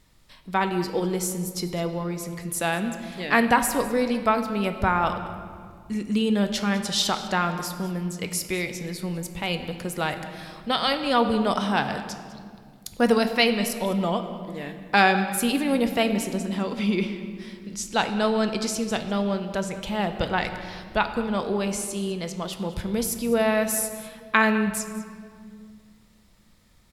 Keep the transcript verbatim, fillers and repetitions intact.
values or listens to their worries and concerns. Yeah. And that's what really bugged me about Lena trying to shut down this woman's experience and this woman's pain, because like, not only are we not heard, whether we're famous or not, yeah. um, see, even when you're famous, it doesn't help you. It's like no one, it just seems like no one doesn't care, but like black women are always seen as much more promiscuous, and